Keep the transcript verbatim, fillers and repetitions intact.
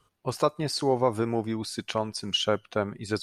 "Ostatnie słowa wymówił syczącym szeptem i ze